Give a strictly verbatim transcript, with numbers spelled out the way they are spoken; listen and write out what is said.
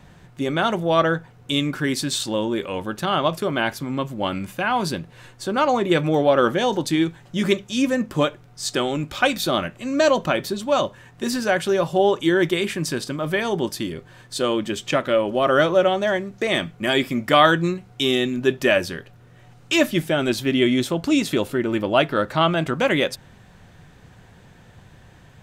The amount of water increases slowly over time, up to a maximum of one thousand. So not only do you have more water available to you, you can even put stone pipes on it, and metal pipes as well. This is actually a whole irrigation system available to you. So just chuck a water outlet on there and bam, now you can garden in the desert. If you found this video useful, please feel free to leave a like or a comment, or better yet,